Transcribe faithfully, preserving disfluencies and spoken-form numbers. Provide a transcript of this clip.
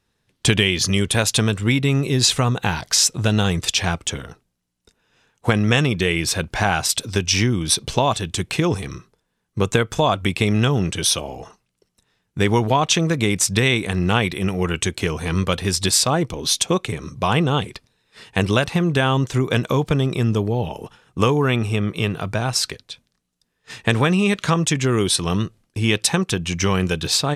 Today's New Testament reading is from Acts, the ninth chapter. When many days had passed, the Jews plotted to kill him, but their plot became known to Saul. They were watching the gates day and night in order to kill him, but his disciples took him by night and let him down through an opening in the wall, lowering him in a basket. And when he had come to Jerusalem, he attempted to join the disciples.